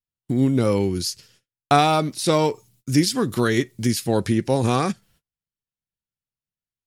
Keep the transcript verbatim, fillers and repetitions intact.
Who knows? Um, so these were great. These four people, huh?